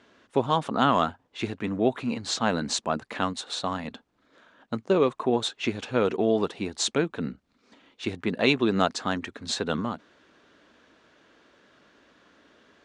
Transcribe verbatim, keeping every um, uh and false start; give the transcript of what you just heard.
For half an hour she had been walking in silence by the Count's side, and though of course she had heard all that he had spoken, she had been able in that time to consider much.